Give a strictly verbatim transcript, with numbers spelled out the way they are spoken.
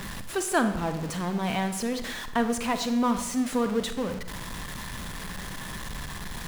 For some part of the time, I answered, I was catching moths in Fordwitch Wood.